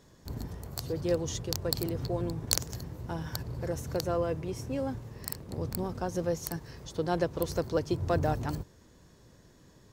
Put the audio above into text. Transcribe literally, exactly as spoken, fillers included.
Все девушке по телефону а, рассказала, объяснила. Вот, но оказывается, что надо просто платить по датам.